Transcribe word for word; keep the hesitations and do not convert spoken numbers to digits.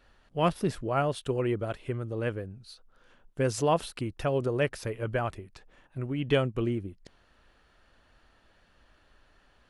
What's this wild story about him and the Levins? Veslovsky told Alexei about it, and we don't believe it.